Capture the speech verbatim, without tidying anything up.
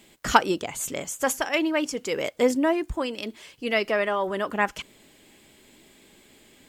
cut your guest list. That's the only way to do it. There's no point in, you know, going, oh, we're not going to have